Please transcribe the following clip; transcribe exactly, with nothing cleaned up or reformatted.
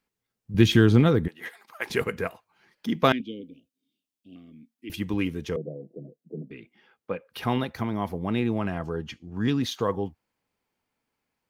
this year is another good year to buy Joe Adell. Keep buying Joe Adell um, if you believe that Joe Adell is going to be. But Kelenic coming off a one eighty-one average, really struggled